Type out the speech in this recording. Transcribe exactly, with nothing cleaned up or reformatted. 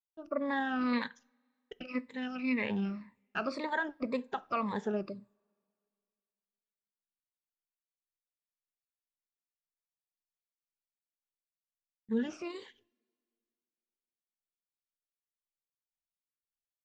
Aku pernah lihat trailernya kayaknya. Aku seliweran di TikTok kalau nggak salah itu. Boleh sih.